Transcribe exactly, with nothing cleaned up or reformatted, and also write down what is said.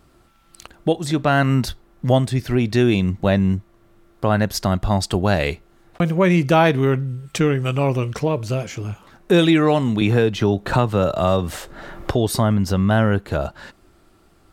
What was your band one two three doing when Brian Epstein passed away? When, when he died, we were touring the northern clubs, actually. Earlier on, we heard your cover of Paul Simon's America.